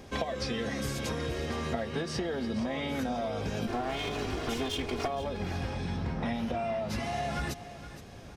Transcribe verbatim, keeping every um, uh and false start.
parts here. All right, this here is the main uh, brain, I guess you could call it. And uh,